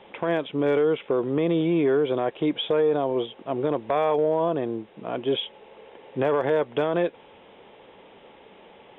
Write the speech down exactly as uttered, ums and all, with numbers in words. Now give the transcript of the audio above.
transmitters for many years, and I keep saying I was I'm going to buy one, and I just never have done it.